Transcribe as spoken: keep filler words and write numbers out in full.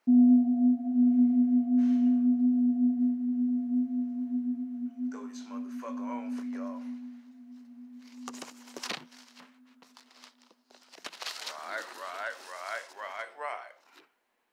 Throw this motherfucker on for y'all. Right, right, right, right, right.